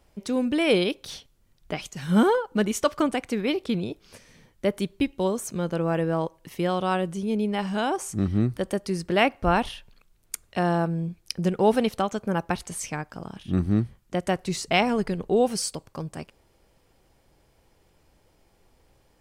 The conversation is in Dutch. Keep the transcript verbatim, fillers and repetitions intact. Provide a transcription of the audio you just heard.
Toen bleek, dacht, huh? Maar die stopcontacten werken niet. Dat die piepels, maar er waren wel veel rare dingen in dat huis, mm-hmm. dat dat dus blijkbaar... Um, de oven heeft altijd een aparte schakelaar. Mm-hmm. Dat dat dus eigenlijk een ovenstopcontact